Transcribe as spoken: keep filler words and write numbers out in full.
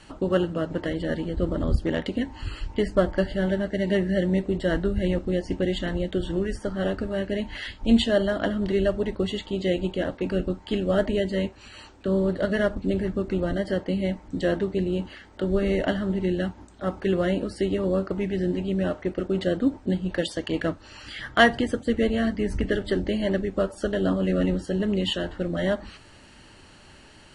आपको गलत बात बताई जा रही है तो बनौज़बिल्ला, ठीक है। तो इस बात का ख्याल रखा करें, अगर घर में कोई जादू है या कोई ऐसी परेशानी है तो जरूर इस्तिखारा करवाया करें। इंशाअल्लाह अल्हम्दुलिल्लाह पूरी कोशिश की जाएगी कि आपके घर को खिलवा दिया जाए। तो अगर आप अपने घर को खिलवाना चाहते हैं जादू के लिए तो वो अल्हम्दुलिल्लाह आप खिलवाएं, उससे ये होगा कभी भी जिंदगी में आपके ऊपर कोई जादू नहीं कर सकेगा। आज की सबसे प्यारी हदीस की तरफ चलते हैं। नबी पाक सल्लल्लाहु अलैहि वसल्लम ने इरशाद फरमाया,